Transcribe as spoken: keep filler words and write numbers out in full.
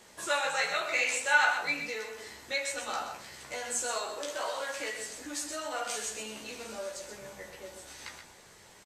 So I was like, okay, stop, redo, mix them up. And so with the older kids who still love this game, even though it's for younger kids,